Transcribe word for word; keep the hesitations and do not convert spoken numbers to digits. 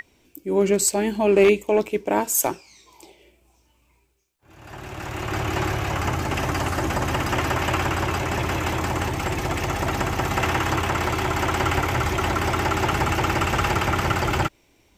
E hoje eu só enrolei e coloquei pra assar.